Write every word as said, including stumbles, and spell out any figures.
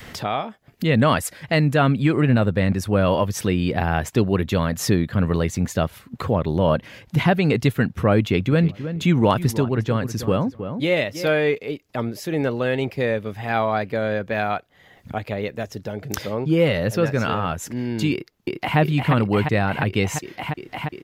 guitar. Yeah, nice. And um, you're in another band as well, obviously uh, Stillwater Giants, who kind of releasing stuff quite a lot. Having a different project, do you, do you write for Stillwater Giants as well? Yeah, yeah. so it, I'm sort of in the learning curve of how I go about, okay, yeah, that's a Duncan song. Yeah, that's what I was going to ask. Mm, do you, have you kind of worked out, I guess,